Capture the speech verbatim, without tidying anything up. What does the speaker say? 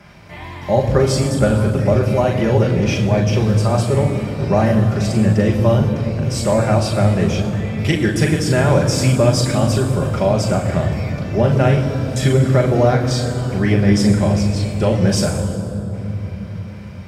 All proceeds benefit the Butterfly Guild at Nationwide Children's Hospital, the Ryan and Christina Day Fund, and the Star House Foundation. Get your tickets now at c bus concert for a cause dot com. One night, two incredible acts, three amazing causes. Don't miss out.